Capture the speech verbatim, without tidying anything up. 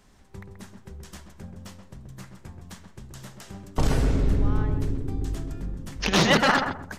Why?